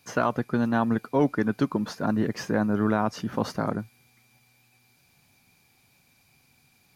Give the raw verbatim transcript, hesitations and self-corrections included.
Lidstaten kunnen namelijk ook in de toekomst aan die externe roulatie vasthouden.